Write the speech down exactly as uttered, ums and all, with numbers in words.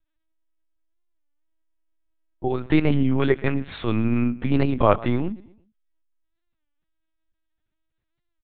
बोलती नहीं हूँ लेकिन सुनती नहीं पाती हूँ।